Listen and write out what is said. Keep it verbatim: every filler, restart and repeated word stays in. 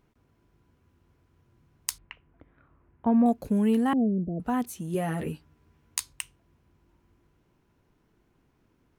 Ọmọkùnrin láàrin bàbá àti ìyá rẹ̀.